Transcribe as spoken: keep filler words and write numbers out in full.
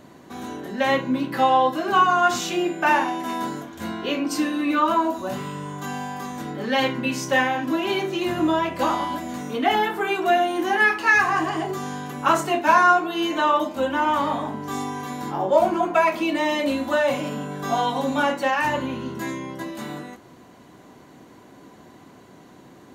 Let me call the lost sheep back into your way. Let me stand with you, my God, in every way that I can. I'll step out with open arms, I won't hold back in any way. Oh, my daddy,